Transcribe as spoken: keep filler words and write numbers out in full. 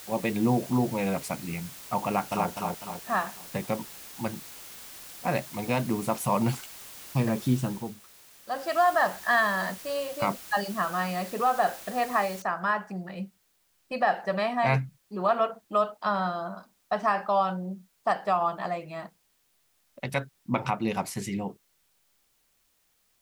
ว่าเป็นลูกลูกในระดับสัตว์เลี้ยงเอากระลักกระลักกระลักกระลักค่ะแต่ก็มันนั่นแหละมันก็ดูซับซ้อนนะไฮรักีสังคมแล้วคิดว่าแบบอ่าที่ที่อารินถามมาเนี่ยคิดว่าแบบประเทศไทยสามารถจริงไหมที่แบบจะไม่ให้หรือว่าลดลดเอ่อประชากรสัตว์จรอะไรเงี้ยก็บังคับเลยครับเซซิโล